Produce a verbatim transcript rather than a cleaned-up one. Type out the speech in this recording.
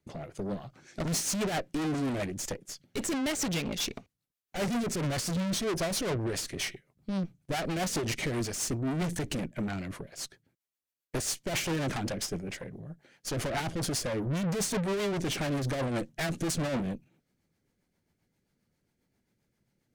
comply with the law. And we see that in the United States. It's a messaging issue. I think it's a messaging issue. It's also a risk issue. Mm. That message carries a significant amount of risk, especially in the context of the trade war. So for Apple to say, we disagree with the Chinese government at this moment,